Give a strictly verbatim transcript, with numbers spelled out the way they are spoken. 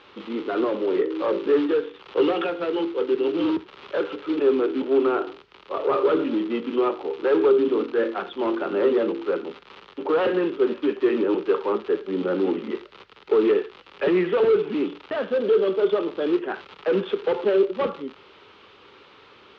di na no mo ye they just olankasa no for the no etutu na ma bi hu na wa di ni bi no akọ na egwa bi no say asmo ka na enye no kre no nkora nem for the thirteen and the concept we man no ye oh yes and he's always been that's when they don't person mechanica and open what